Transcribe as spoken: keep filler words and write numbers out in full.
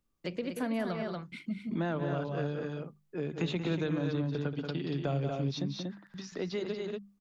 Birlikte bir tanıyalım. Merhabalar. Ee, e, teşekkür ederim öncelikle tabii ki davetin için. Biz Ece ile